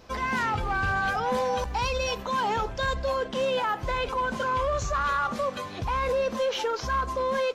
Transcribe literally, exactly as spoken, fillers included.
Cavalo, ele correu tanto que até encontrou um sapo. Ele bicho salto e